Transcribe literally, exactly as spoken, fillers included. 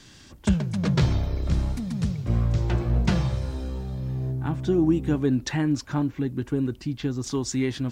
After a week of intense conflict between the Teachers Association of